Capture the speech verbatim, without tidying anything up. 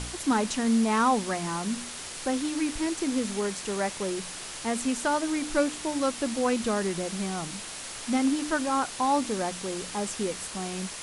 "It's my turn now, Ram." But he repented his words directly, as he saw the reproachful look the boy darted at him. Then he forgot all directly, as he exclaimed,